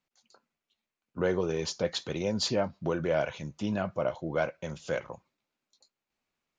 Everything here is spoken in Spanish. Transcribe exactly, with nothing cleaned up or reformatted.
Luego de esta experiencia vuelve a Argentina para jugar en Ferro.